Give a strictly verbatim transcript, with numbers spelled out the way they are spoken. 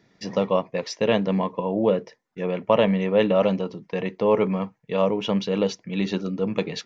Sellise taga peaks terendama ka uued ja veel paremini välja arendatud territooriume ja arusaam sellest, millised on tõmbekeskused.